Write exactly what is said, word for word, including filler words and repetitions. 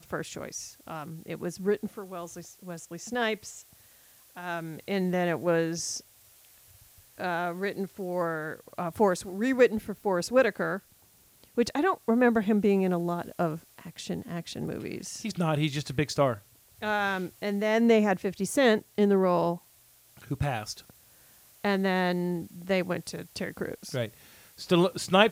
first choice. Um, it was written for Wesley, Wesley Snipes, um, and then it was uh, written for uh, Forrest, rewritten for Forrest Whitaker, which I don't remember him being in a lot of action action movies. He's not. He's just a big star. Um, and then they had fifty Cent in the role, who passed. And then they went to Terry Crews. Right. Still, Snipes